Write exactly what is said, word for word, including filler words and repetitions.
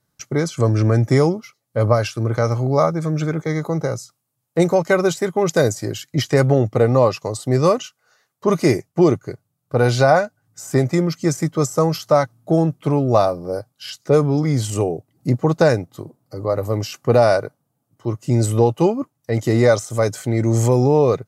os preços, vamos mantê-los abaixo do mercado regulado e vamos ver o que é que acontece. Em qualquer das circunstâncias, isto é bom para nós, consumidores. Porquê? Porque, para já, sentimos que a situação está controlada, estabilizou. E, portanto, agora vamos esperar por quinze de outubro, em que a I R S vai definir o valor